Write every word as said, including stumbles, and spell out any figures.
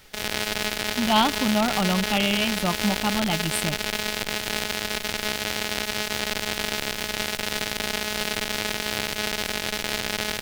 গা সোণৰ অলংকাৰেৰে জকমকাব লাগিছে।